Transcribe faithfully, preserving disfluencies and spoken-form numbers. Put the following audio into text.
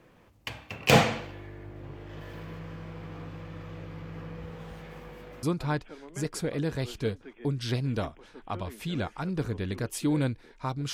Gesundheit, sexuelle Rechte und Gender. Aber viele andere Delegationen haben